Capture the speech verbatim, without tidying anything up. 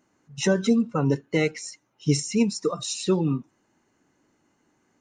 Judging from the text, he seems to assume